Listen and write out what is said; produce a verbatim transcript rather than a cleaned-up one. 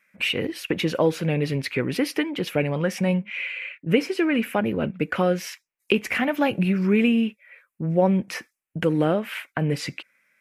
anxious, which is also known as insecure resistant, just for anyone listening. This is a really funny one because it's kind of like you really want the love and the security